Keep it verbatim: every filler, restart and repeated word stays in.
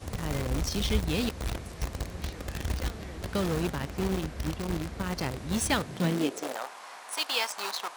他的人其实也有，更容易把精力集中于发展一项专业技能。C B S News